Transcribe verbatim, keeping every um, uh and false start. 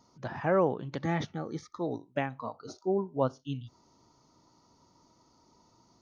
The Harrow International School, Bangkok School was in